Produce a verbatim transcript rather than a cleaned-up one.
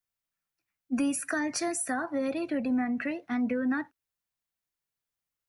These sculptures are very rudimentary and do not